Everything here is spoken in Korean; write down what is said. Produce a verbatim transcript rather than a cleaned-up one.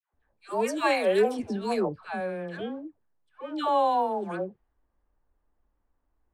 여기서의 엘리의 기둥의 역할은 좀 더 뭐랄